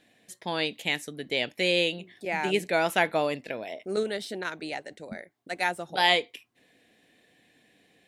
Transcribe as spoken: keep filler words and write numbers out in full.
this point, cancel the damn thing. Yeah. These girls are going through it. Luna should not be at the tour. Like, as a whole. Like,